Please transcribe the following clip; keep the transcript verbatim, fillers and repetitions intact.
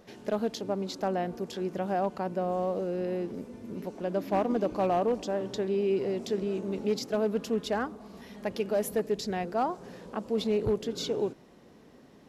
Trochę trzeba mieć talentu, czyli trochę oka do, w ogóle do formy, do koloru, czyli, czyli mieć trochę wyczucia takiego estetycznego, a później uczyć się uczyć.